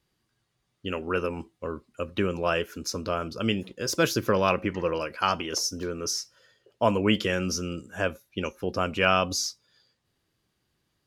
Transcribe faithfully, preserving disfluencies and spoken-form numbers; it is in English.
you know, rhythm or of doing life. And sometimes, I mean, especially for a lot of people that are like hobbyists and doing this on the weekends and have, you know, full-time jobs,